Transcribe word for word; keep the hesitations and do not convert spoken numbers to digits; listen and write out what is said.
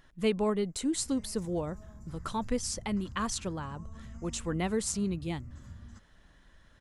They boarded two sloops of war, the Compass and the Astrolabe, which were never seen again.